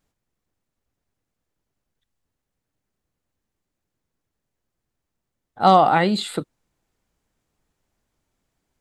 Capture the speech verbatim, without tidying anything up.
اه اعيش في